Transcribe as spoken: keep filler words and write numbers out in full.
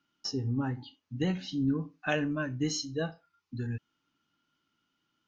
C'est Mike Delfino, Alma décida de le